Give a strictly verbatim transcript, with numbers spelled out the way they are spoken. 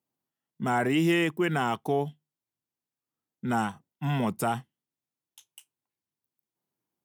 mara ihe ekwe na-akụ na mmụta.